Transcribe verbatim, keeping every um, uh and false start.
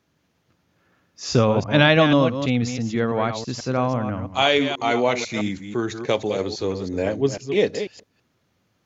So, and I don't know, Jameson, do you ever watch this at all or no? I, I watched the first couple episodes and that was it.